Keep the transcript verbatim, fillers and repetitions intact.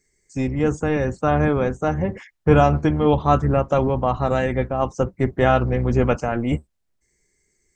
Serious है, ऐसा है वैसा है। फिर अंतिम में वो हाथ हिलाता हुआ बाहर आएगा कि आप सबके प्यार ने मुझे बचा लिए।